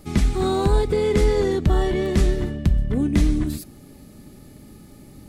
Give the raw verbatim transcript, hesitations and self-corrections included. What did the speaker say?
ආදර පර උණුස්